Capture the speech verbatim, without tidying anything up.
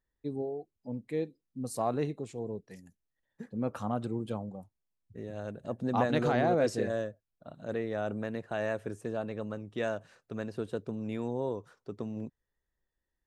कि वो उनके मसाले ही कुछ और होते हैं। तो मैं खाना जरूर चाहूंगा। यार अपने आपने बैंगलोर खाया में है पता वैसे? क्या है। अरे यार मैंने खाया है, फिर से जाने का मन किया। तो मैंने सोचा तुम न्यू हो तो तुम